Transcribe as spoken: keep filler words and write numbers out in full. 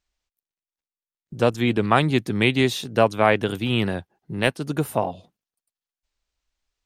Dat wie de moandeitemiddei dat wy der wiene net it gefal.